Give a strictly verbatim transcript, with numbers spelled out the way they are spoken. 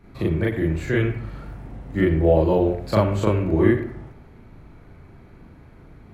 田瀝源村元和路浸信會